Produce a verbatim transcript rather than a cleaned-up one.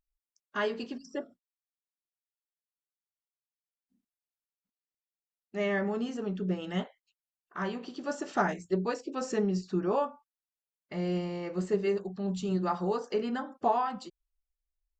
Aí o que que você é, harmoniza muito bem, né? Aí o que que você faz? Depois que você misturou, é, você vê o pontinho do arroz, ele não pode